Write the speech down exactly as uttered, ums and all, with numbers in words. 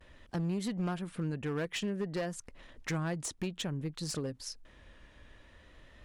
A muted mutter from the direction of the desk dried speech on Victor's lips.